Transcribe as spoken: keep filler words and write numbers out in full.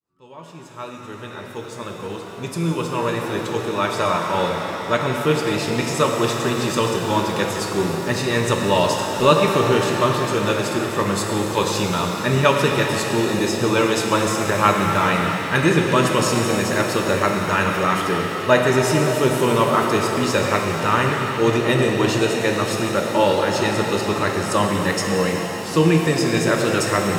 But while she is highly driven and focused on her goals, Mitsumu was not ready for the Tokyo lifestyle at all. Like on the first day, she mixes up which train she's supposed to go on to get to school, and she ends up lost. But lucky for her, she bumps into another student from her school called Shima, and he helps her get to school in this hilarious funny scene that had me dying. And there's a bunch more scenes in this episode that had me dying of laughter. Like there's a scene of her throwing up after a speech that had me dying, or the ending where she doesn't get enough sleep at all, and she ends up just looking like a zombie next morning. So many things in this episode just had me